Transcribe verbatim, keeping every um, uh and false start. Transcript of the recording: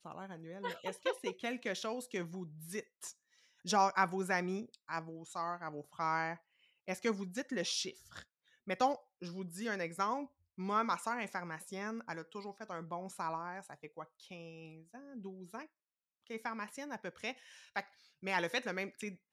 salaire annuel, mais est-ce que c'est quelque chose que vous dites, genre à vos amis, à vos sœurs, à vos frères? Est-ce que vous dites le chiffre? Mettons, je vous dis un exemple. Moi, ma sœur est pharmacienne, elle a toujours fait un bon salaire. Ça fait quoi, quinze ans, douze ans qu'elle est pharmacienne à peu près? Fait que, mais elle a fait le même, tu sais,